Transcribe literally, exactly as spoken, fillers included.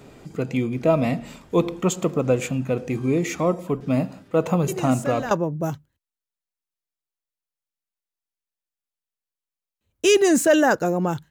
प्रतियोगिता में उत्कृष्ट प्रदर्शन करते हुए शॉर्ट पुट में प्रथम स्थान प्राप्त। Idin sallah karama